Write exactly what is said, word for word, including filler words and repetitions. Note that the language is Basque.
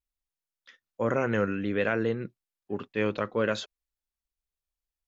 Horra neoliberalen urteotako erasoa.